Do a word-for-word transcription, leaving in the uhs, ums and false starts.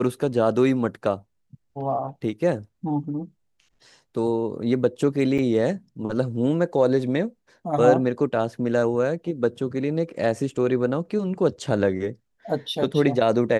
और उसका जादुई मटका। वाह। ठीक है। हम्म हम्म, तो ये बच्चों के लिए ही है, मतलब हूँ मैं कॉलेज में, हाँ पर हाँ, मेरे को टास्क मिला हुआ है कि बच्चों के लिए ना एक ऐसी स्टोरी बनाओ कि उनको अच्छा लगे। अच्छा तो थोड़ी अच्छा। जादू